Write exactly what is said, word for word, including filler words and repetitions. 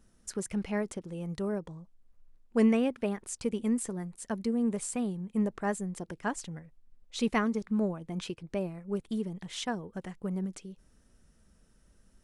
was comparatively endurable. When they advanced to the insolence of doing the same in the presence of the customer, she found it more than she could bear with even a show of equanimity.